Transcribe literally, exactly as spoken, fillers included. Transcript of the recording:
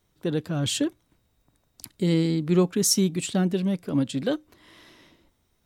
karşı e, bürokrasiyi güçlendirmek amacıyla